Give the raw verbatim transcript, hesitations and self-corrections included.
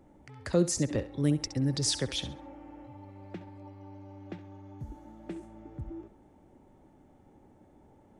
Code snippet linked in the description.